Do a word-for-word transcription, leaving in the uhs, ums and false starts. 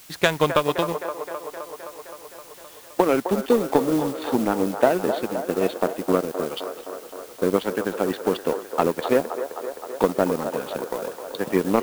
¿Es que han contado todo? Bueno, el punto en común fundamental es el interés particular de Pedro Sánchez. Pedro Sánchez está dispuesto a lo que sea con tal de mantenerse en el poder. Es decir, no